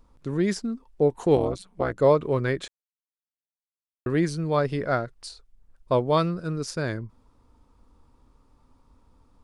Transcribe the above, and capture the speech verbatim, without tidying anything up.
The reason or cause why God or nature, the reason why he acts, are one and the same.